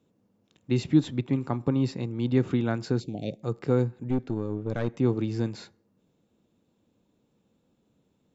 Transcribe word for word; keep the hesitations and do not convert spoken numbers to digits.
Disputes between companies and media freelancers might occur due to a variety of reasons.